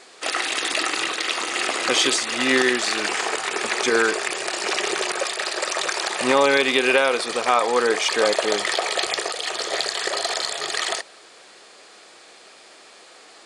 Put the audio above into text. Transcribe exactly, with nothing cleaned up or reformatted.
That's just years of, of dirt. And the only way to get it out is with a hot water extractor.